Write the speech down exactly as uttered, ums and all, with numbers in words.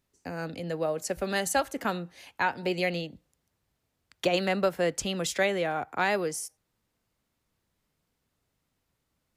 um, in the world. So for myself to come out and be the only gay member for Team Australia, I was